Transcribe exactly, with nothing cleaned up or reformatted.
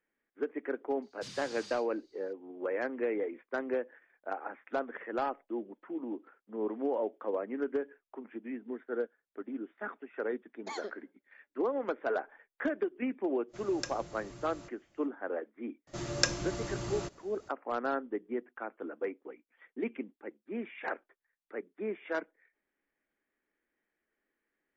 زه فکر کوم په دغه ډول ویانګه یا ایستانګه اصلا خلاف دغو ټولو نورمو او قوانینو ده کوم چې دوی زموږ سره په ډیرو سختو شرایطو کې امضا کړي دي. دویمه مسله، که د دوی په وتلو په افغانستان کې صلح راځي، زه فکر کوم ټول افغانان د دې کار ته لبیک وایي، لیکن په دې شرط په دې شرط